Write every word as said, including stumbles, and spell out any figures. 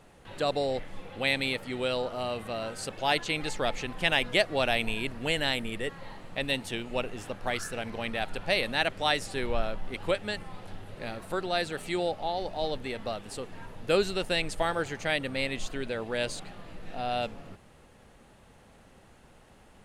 double whammy, if you will, of uh, supply chain disruption. Can I get what I need when I need it? And then two, what is the price that I'm going to have to pay? And that applies to uh, equipment, uh, fertilizer, fuel, all, all of the above. So those are the things farmers are trying to manage through their risk. Uh,